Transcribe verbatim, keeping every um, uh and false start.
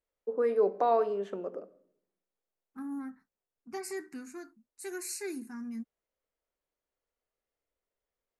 不会有报应什么的。嗯，但是比如说这个是一方面。